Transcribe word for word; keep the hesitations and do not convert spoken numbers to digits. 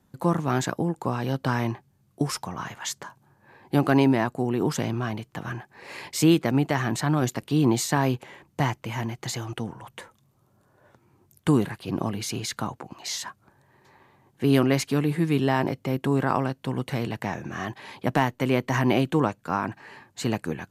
Korvaansa ulkoa jotain uskolaivasta, jonka nimeä kuuli usein mainittavan. Siitä, mitä hän sanoista kiinni sai, päätti hän, että se on tullut. Tuirakin oli siis kaupungissa. Viion leski oli hyvillään, ettei Tuira ole tullut heillä käymään, ja päätteli, että hän ei tulekaan, sillä kyllä